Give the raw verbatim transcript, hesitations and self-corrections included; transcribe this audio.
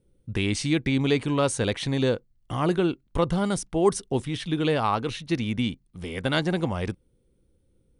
ദേശീയ ടീമിലേക്കുള്ള സെലക്ഷനില് ആളുകൾ പ്രധാന സ്പോട്സ് ഒഫീഷ്യലുകളെ ആകർഷിച്ച രീതി വേദനാജനകമായിരുന്നു.